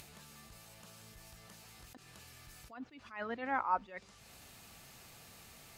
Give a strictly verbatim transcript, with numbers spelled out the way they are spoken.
Once we've highlighted our object,